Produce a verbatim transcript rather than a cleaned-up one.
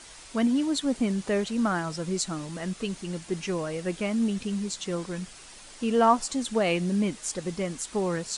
When he was within thirty miles of his home, and thinking of the joy of again meeting his children, he lost his way in the midst of a dense forest.